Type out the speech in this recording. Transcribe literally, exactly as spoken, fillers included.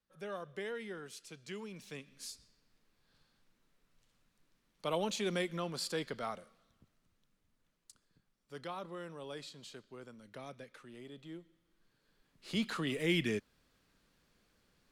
There are barriers to doing things. But I want you to make no mistake about it. The God we're in relationship with and the God that created you, He created